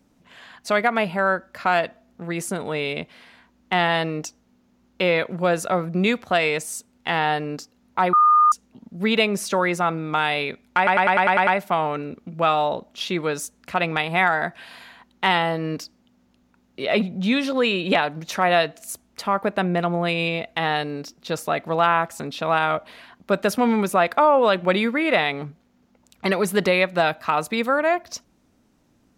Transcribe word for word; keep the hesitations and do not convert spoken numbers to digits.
So I got my hair cut recently, and it was a new place, and I was reading stories on my I- I- I- iPhone while she was cutting my hair. And I usually, yeah, try to talk with them minimally and just like relax and chill out. But this woman was like, oh, like, what are you reading? And it was the day of the Cosby verdict.